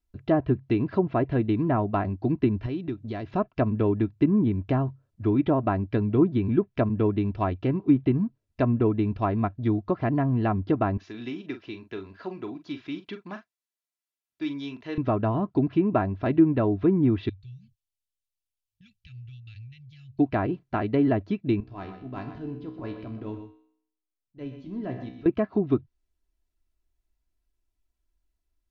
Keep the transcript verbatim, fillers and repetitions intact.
Tra thực tiễn không phải thời điểm nào bạn cũng tìm thấy được giải pháp cầm đồ được tín nhiệm cao, rủi ro bạn cần đối diện lúc cầm đồ điện thoại kém uy tín. Cầm đồ điện thoại mặc dù có khả năng làm cho bạn xử lý được hiện tượng không đủ chi phí trước mắt. Tuy nhiên thêm vào đó cũng khiến bạn phải đương đầu với nhiều sự cố. Lúc cầm đồ bạn nên giao của cải, tại đây là chiếc điện thoại của bản thân cho quầy cầm đồ. Đây chính là dịp với các khu vực